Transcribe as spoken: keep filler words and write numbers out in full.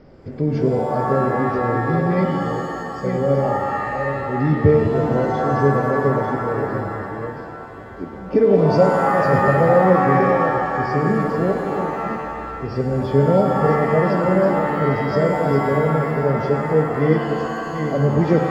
il tuyo Abel Jardine saludar a Felipe y a su suyo también con los hijos de los hijos. Quiero comenzar a destacar algo que, que se dijo, que se mencionó, pero me parece bueno precisar y detenerme en un concepto que a mi juicio